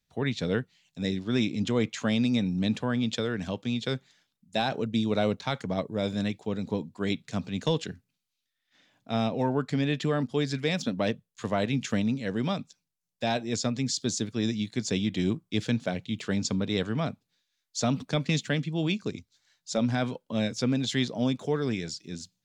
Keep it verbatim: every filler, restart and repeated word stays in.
support each other and they really enjoy training and mentoring each other and helping each other, that would be what I would talk about rather than a quote unquote great company culture. Uh, or we're committed to our employees' advancement by providing training every month. That is something specifically that you could say you do if, in fact, you train somebody every month. Some companies train people weekly. Some have, uh, some industries only quarterly is is